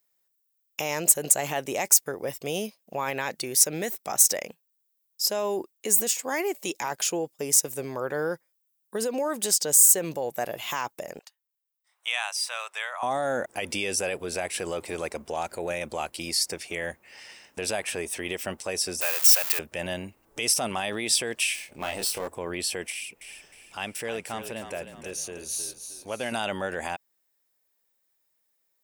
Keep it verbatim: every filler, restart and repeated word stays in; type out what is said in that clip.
And since I had the expert with me, why not do some myth-busting? So, is the shrine at the actual place of the murder, or is it more of just a symbol that it happened? Yeah, so there are ideas that it was actually located like a block away, a block east of here. There's actually three different places that it's said to have been in. Based on my research, my historical research, I'm fairly confident that this is, whether or not a murder happened,